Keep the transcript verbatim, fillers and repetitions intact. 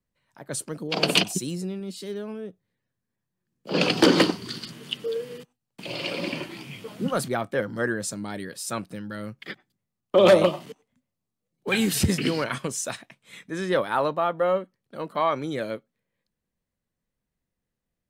I could sprinkle on some seasoning and shit on it. You must be out there murdering somebody or something, bro. Like, what are you just doing outside? This is your alibi, bro. Don't call me up.